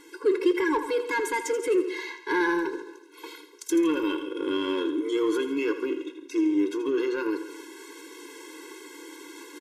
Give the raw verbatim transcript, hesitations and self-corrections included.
khuyến khích các học viên tham gia chương trình? À... Tức là uh, nhiều doanh nghiệp ấy, thì chúng tôi thấy rằng